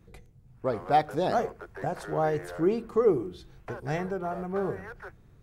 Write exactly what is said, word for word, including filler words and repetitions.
Right, back then. Right. That's why three crews that landed on the moon